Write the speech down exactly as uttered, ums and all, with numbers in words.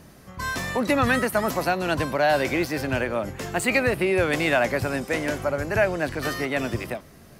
Últimamente estamos pasando una temporada de crisis en Oregón, así que he decidido venir a la casa de empeños para vender algunas cosas que ya no utilizamos.